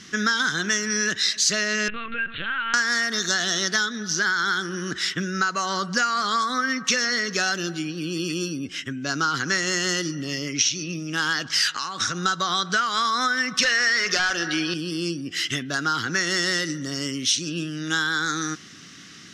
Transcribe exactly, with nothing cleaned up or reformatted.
من سبب قدم زن مبادا که گردی به محمل نشیند آخ مبادا که گردی به محمل نشیند